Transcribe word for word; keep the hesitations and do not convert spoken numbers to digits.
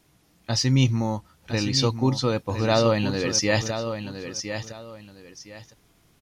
Asimismo, realizó curso de posgrado en la Universidad Estatal.